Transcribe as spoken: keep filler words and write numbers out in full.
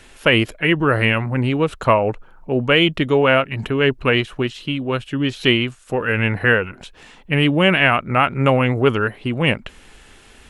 faith Abraham, when he was called, obeyed to go out into a place which he was to receive for an inheritance. And he went out not knowing whither he went.